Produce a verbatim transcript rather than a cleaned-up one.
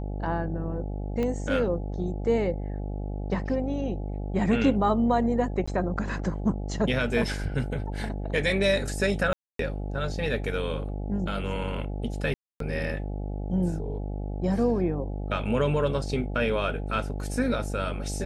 あの、点数を聞いて、逆にやる気満々になってきたのかなと思っちゃった。いや、全然、いや全然普通に楽しみだよ。楽しみだけど、うん、あの、行きたいよね。うん。そう。やろうよ。あ、もろもろの心配はある。あ、そう、靴がさ、まあ、室